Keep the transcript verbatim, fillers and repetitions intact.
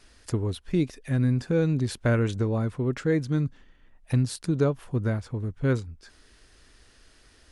was piqued and in turn disparaged the life of a tradesman and stood up for that of a peasant.